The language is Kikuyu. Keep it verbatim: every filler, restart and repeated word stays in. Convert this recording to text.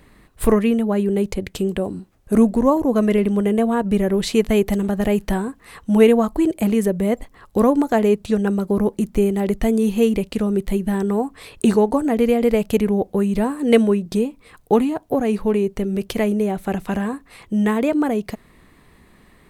Bũrũri-inĩ wa United Kingdom, rungu rwa ũrũgamĩrĩri mũnene wa mbirarũ ciĩthaĩte na matharaita, mwĩrĩ wa Queen Elizabeth ũraumagarĩtio na magũrũ itĩna rĩtanyihĩire kilomita ithano, igongona rĩrĩa rĩrekĩrirwo ũira nĩ mũingĩ ũrĩa ũraihũrĩte mĩkĩra-inĩ ya barabara na arĩa maraika